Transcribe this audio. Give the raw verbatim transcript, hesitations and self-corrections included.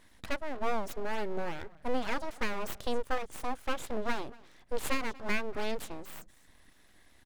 cover walls more and more, and the elderflowers came forth so fresh and white, and shot up long branches.